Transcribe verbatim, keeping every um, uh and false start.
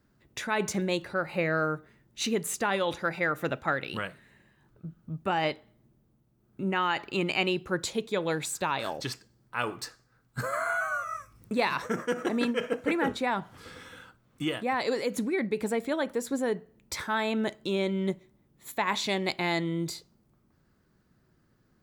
tried to make her hair, she had styled her hair for the party. Right. But not in any particular style. Just out. Yeah. I mean, pretty much, yeah. Yeah. Yeah, it, it's weird because I feel like this was a time in fashion and